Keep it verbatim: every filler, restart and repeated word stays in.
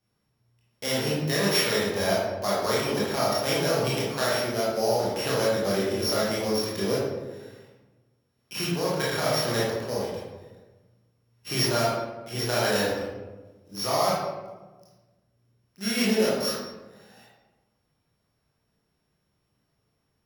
And he demonstrated that by breaking the cuffs. They know he can crash through that wall and kill everybody if he decides he wants to do it. He broke the cuffs to make the point. He's not, he's not an enemy. Zod? Who knows?